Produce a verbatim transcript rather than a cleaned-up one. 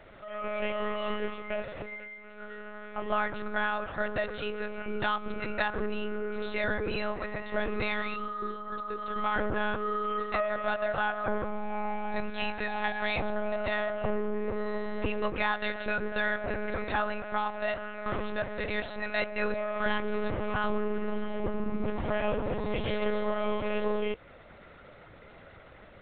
A large crowd heard that Jesus stopped in Bethany to share a meal with his friend Mary, her sister Martha, and her brother Lazarus, whom Jesus had raised from the dead. People gathered to observe this compelling prophet, whom the physician had knew his miraculous power. The crowd was